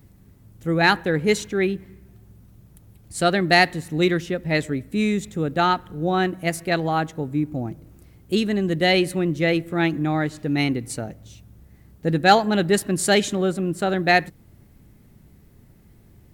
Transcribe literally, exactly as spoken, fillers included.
Throughout their history, Southern Baptist leadership has refused to adopt one eschatological viewpoint, even in the days when J. Frank Norris demanded such. The development of dispensationalism in Southern Baptist